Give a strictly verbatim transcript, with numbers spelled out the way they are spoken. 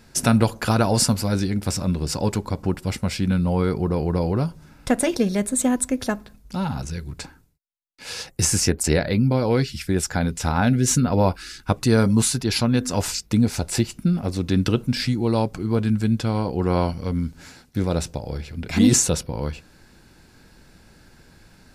Ist dann doch gerade ausnahmsweise irgendwas anderes. Auto kaputt, Waschmaschine neu oder, oder, oder? Tatsächlich, letztes Jahr hat es geklappt. Ah, sehr gut. Ist es jetzt sehr eng bei euch? Ich will jetzt keine Zahlen wissen, aber habt ihr, musstet ihr schon jetzt auf Dinge verzichten? Also den dritten Skiurlaub über den Winter oder ähm, wie war das bei euch? Und Kann wie ist das bei euch?